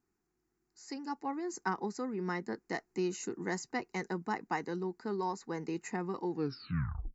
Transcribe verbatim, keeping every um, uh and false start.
Singaporeans are also reminded that they should respect and abide by the local laws when they travel overseas.